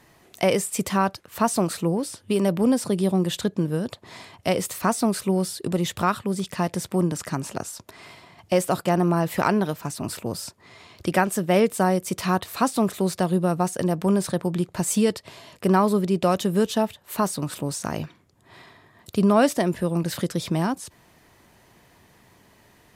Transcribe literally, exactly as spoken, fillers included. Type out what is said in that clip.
Er ist, Zitat, fassungslos, wie in der Bundesregierung gestritten wird. Er ist fassungslos über die Sprachlosigkeit des Bundeskanzlers. Er ist auch gerne mal für andere fassungslos. Die ganze Welt sei, Zitat, fassungslos darüber, was in der Bundesrepublik passiert, genauso wie die deutsche Wirtschaft fassungslos sei. Die neueste Empörung des Friedrich Merz: